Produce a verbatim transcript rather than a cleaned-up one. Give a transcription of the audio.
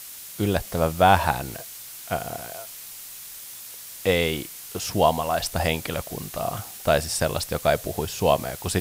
yllättävän vähän ää, ei suomalaista henkilökuntaa, tai siis sellaista, joka ei puhuisi suomea, kun sitten